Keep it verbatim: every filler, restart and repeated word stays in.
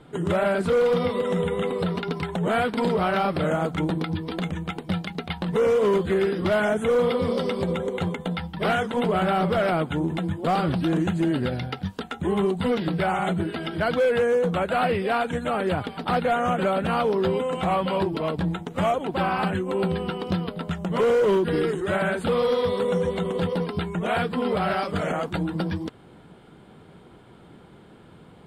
Wezo, wegu araberagu. Okay, wezo, wegu araberagu. Wanje ijere, ugu idabi. Dagbere bata iyagi noya, agaran lo na woro, ọmọ uwabu, ọbu pariwo. Okay, wezo, wegu araberagu.